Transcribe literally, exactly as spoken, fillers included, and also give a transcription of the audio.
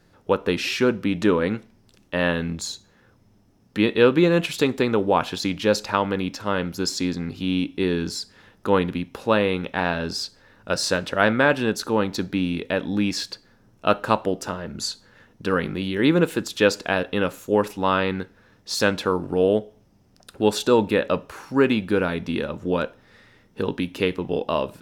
what they should be doing, and be, it'll be an interesting thing to watch to see just how many times this season he is going to be playing as a center. I imagine it's going to be at least a couple times during the year, even if it's just at, in a fourth line center role. We'll still get a pretty good idea of what he'll be capable of.